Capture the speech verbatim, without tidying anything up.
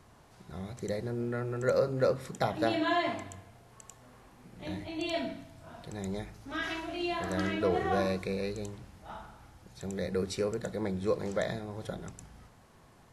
Đó, thì đấy nó, nó, nó đỡ, đỡ phức tạp ra. Anh, anh Điềm. Cái này nhá. Bây giờ anh đổi về cái, cái xong để đối chiếu với cả cái mảnh ruộng anh vẽ nó có chuẩn không?